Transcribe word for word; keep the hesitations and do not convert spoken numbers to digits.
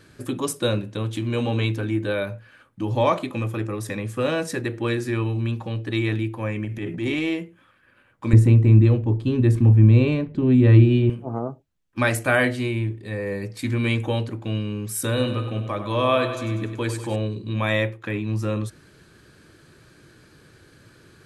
fui gostando. Então, eu tive meu momento ali da, do rock, como eu falei pra você na infância. Depois eu me encontrei ali com a M P B, comecei a entender um pouquinho desse movimento. E aí, Aham. mais tarde, eh, tive o meu encontro com samba, com pagode. Depois, com uma época e uns anos